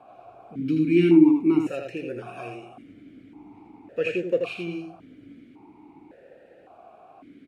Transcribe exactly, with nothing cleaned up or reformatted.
दूरियां नूं अपना साथी बनाए। पशु पक्षी